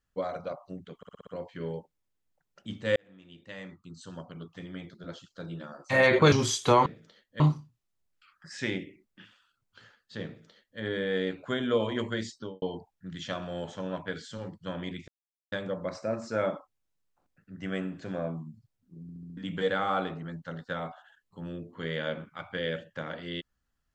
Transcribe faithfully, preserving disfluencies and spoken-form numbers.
riguarda appunto proprio i termini, i tempi, insomma, per l'ottenimento della cittadinanza. Eh, quello è giusto? E, e- sì, sì, eh, quello io questo, diciamo, sono una persona, no, mi ritengo abbastanza diven- insomma, liberale, di mentalità comunque eh, aperta